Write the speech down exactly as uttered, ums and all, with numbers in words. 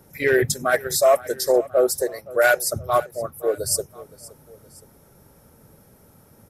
superior to Microsoft, the troll posted and grabbed some popcorn for the support.